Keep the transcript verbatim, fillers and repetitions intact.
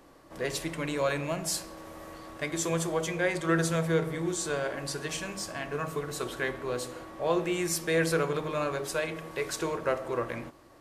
the H P twenty all-in-ones. Thank you so much for watching, guys. Do let us know of your views uh, and suggestions, and do not forget to subscribe to us. All these pairs are available on our website tech store dot co dot in.